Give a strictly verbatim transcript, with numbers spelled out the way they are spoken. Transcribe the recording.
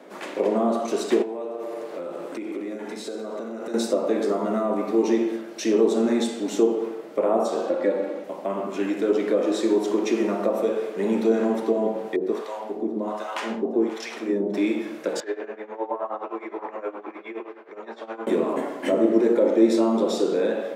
pro nás přestěhovat ty klienty sem na ten, ten statek znamená vytvořit přirozený způsob práce. Tak jak pan ředitel říká, že si odskočili na kafe, není to jenom v tom, je to v tom, pokud máte na tom pokoji tři klienty, tak se jeden vymlouvá na druhý, kdo neuklidil, kdo něco neudělá. Tady bude každý sám za sebe